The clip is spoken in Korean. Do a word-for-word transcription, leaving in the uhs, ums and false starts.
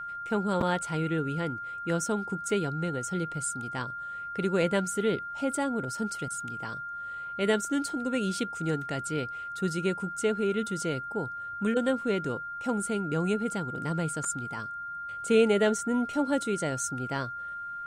평화와 자유를 위한 여성국제연맹을 설립했습니다. 그리고 애담스를 회장으로 선출했습니다. 애담스는 천구백이십구 년까지 조직의 국제회의를 주재했고 물러난 후에도 평생 명예회장으로 남아있었습니다. 제인 애담스는 평화주의자였습니다.